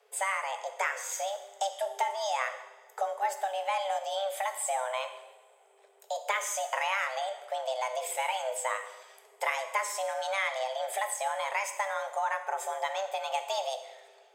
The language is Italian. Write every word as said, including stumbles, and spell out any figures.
alzare i tassi e tuttavia con questo livello di inflazione i tassi reali, quindi la differenza tra i tassi nominali e l'inflazione, restano ancora profondamente negativi.